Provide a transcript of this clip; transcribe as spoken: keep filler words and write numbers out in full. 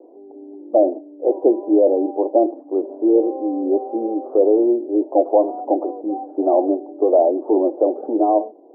Bem, achei que era importante esclarecer e assim farei conforme se concretize finalmente toda a informação final